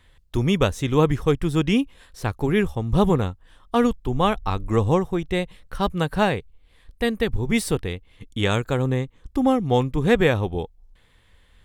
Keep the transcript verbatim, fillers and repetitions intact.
তুমি বাছি লোৱা বিষয়টো যদি চাকৰিৰ সম্ভাৱনা আৰু তোমাৰ আগ্ৰহৰ সৈতে খাপ নাখায়, তেন্তে ভৱিষ্যতে ইয়াৰ কাৰণে তোমাৰ মনটোহে বেয়া হ'ব।